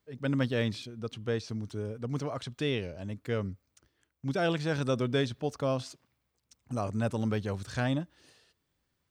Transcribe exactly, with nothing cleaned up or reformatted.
ik ben het met je eens. Dat soort beesten moeten, dat moeten we accepteren. En ik um, moet eigenlijk zeggen dat door deze podcast... Nou, het net al een beetje over te geinen.